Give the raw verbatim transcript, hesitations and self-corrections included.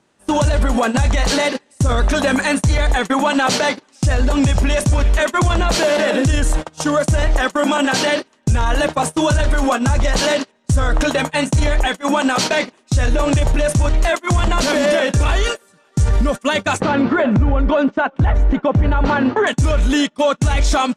Soul everyone I get led. Circle them and steer everyone I beg. Shell down the place, put everyone I bed. This sure say every man I dead. Now left a soul everyone I get led. Circle them and steer everyone I beg. Shell down the place, put everyone I bed. Enough like a sun grain. No one gun shot left, stick up in a man brain. Blood leak out like champagne.